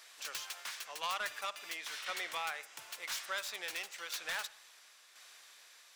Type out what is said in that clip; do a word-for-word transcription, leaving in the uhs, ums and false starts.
Just a lot of companies are coming by expressing an interest and asking